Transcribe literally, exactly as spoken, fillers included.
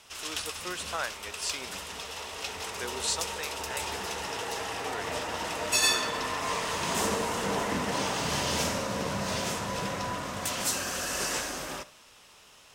It was the first time he had seen me. There was something angular, worried.